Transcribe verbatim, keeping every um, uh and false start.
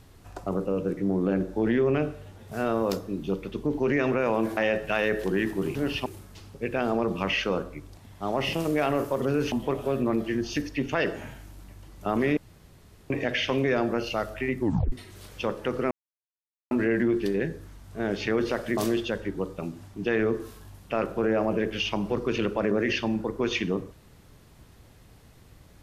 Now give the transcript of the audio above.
আমরা তাদেরকে মূল্যায়ন করিও না, যতটুকু করি আমরা দায়ে পড়েই করি। এটা আমার ভাষ্য আর কি। আমার সঙ্গে আনোয়ার পারভেজের সম্পর্ক নাইনটিন সিক্সটি ফাইভ আমি একসঙ্গে আমরা চাকরি করি চট্টগ্রাম রেডিওতে, সেও চাকরি আমি চাকরি করতাম। যাই হোক, তারপরে আমাদের একটা সম্পর্ক ছিল, পারিবারিক সম্পর্ক ছিল।